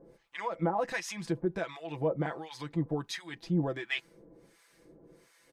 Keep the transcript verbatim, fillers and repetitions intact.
You know what? Malachi seems to fit that mold of what Matt Rule's looking for to a T, where they, they